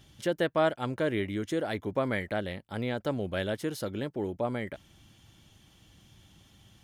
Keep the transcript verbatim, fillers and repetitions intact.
च्या तेंपार आमकां रेडियोचेर आयकुपा मेळटालें आनी आतां मोबायलाचेर सगलें पळोवपा मेळटा.